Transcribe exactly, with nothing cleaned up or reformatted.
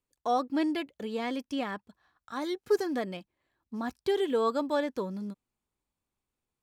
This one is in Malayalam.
ഓഗ്മെന്റഡ് റിയാലിറ്റി ആപ്പ് അത്ഭുതം തന്നെ! മറ്റൊരു ലോകം പോലെ തോന്നുന്നു.